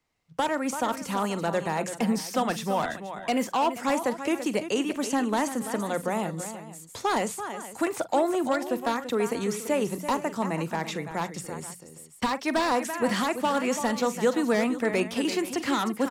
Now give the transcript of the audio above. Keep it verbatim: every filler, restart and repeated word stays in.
buttery soft Italian leather bags, and so much more. And is all priced at fifty to eighty percent less than similar brands. Plus, Quince only works with factories that use safe and ethical manufacturing practices. Pack your bags with high-quality essentials you'll be wearing for vacations to come with